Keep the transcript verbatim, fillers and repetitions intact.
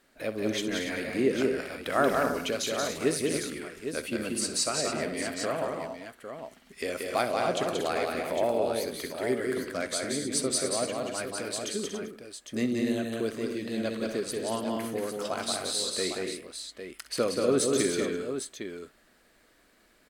evolutionary idea of Darwin would justify his view of human society. I mean, after all, if biological life evolves into greater complexity, maybe sociological life does too. Then you end up with you end up with this longed-for classless state. So those two